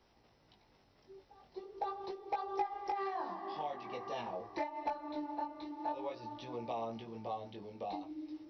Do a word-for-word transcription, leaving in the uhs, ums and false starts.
Hard to get down. Otherwise it's doing ba and doing ba and doing ba.